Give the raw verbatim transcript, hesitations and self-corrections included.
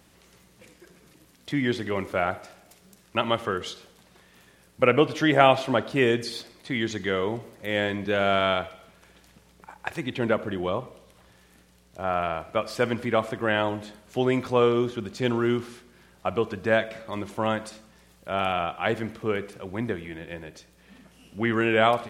Two years ago, in fact. Not my first. But I built a tree house for my kids two years ago, and uh, I think it turned out pretty well. Uh, about seven feet off the ground, fully enclosed with a tin roof. I built a deck on the front. Uh, I even put a window unit in it. We rented out